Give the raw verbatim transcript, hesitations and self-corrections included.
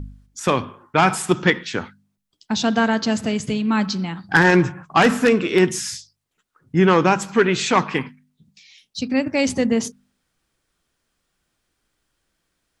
So that's the picture. Așadar, aceasta este imaginea. And I think it's, you know, that's pretty shocking. Și cred că este destul